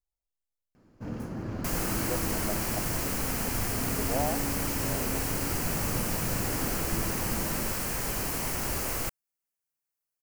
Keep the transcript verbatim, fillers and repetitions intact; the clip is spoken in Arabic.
بالظبط احنا بنحسن الطباعة.